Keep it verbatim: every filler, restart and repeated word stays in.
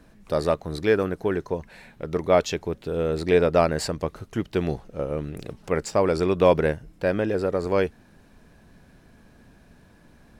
ta zakon izgledal nekoliko drugače, kot izgleda danes, ampak kljub temu predstavlja zelo dobre temelje za razvoj.